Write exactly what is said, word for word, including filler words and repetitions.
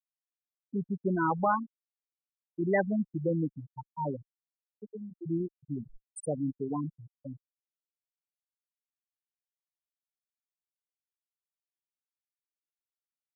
ikuku na-agba eleven kilometers per hour, taking through the seventy-one percent.